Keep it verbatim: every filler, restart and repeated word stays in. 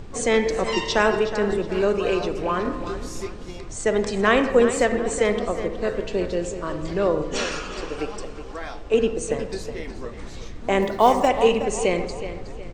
percent of the child victims were below the age of one. seventy-nine point seven percent of the perpetrators are known to the victim. eighty percent. And of that eighty percent,